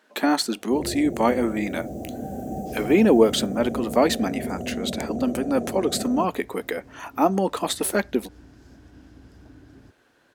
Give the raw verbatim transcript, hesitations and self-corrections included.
Cast is brought to you by Arena. Arena works with medical device manufacturers to help them bring their products to market quicker and more cost effectively.